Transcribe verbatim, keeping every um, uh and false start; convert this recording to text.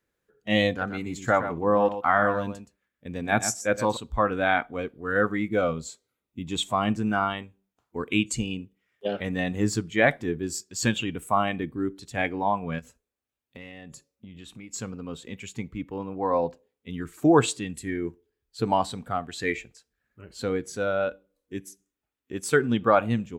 And, I mean, he's traveled the world, Ireland, and then that's that's also part of that. Wherever he goes, he just finds a nine or eighteen, yeah. and then his objective is essentially to find a group to tag along with, and you just meet some of the most interesting people in the world, and you're forced into some awesome conversations. Nice. So it's uh it's it's certainly brought him joy.